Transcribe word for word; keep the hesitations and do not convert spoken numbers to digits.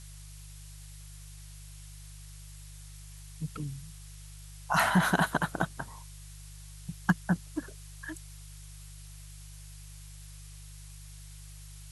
Ipin